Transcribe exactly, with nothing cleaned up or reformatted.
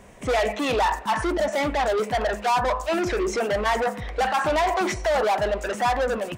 Se alquila, así presenta Revista Mercado en su edición de mayo la fascinante historia del empresario dominicano.